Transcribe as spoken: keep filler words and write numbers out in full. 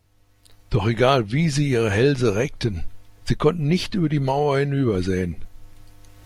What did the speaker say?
Doch egal wie sie ihre Hälse reckten, sie konnten nicht über die Mauer hinübersehen.